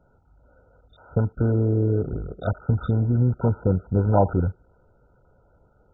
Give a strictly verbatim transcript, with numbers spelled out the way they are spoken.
sempre, acho que sempre fui muito consciente, mesmo na altura.